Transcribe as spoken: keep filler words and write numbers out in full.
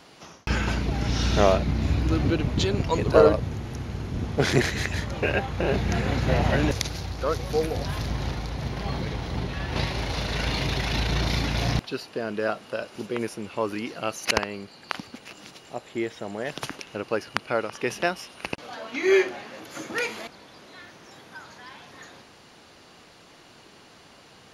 Alright. A little bit of gin on Get the road. Don't fall off. Just found out that Labinas and Hozzy are staying up here somewhere at a place called Paradise Guest House. You freak!